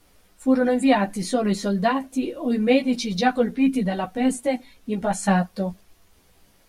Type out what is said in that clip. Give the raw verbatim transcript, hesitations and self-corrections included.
Furono inviati solo i soldati o i medici già colpiti dalla peste in passato.